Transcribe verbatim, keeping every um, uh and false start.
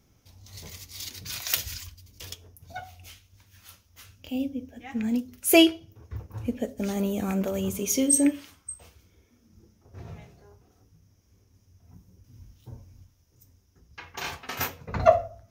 Okay, we put yeah. the money. See, we put the money on the Lazy Susan.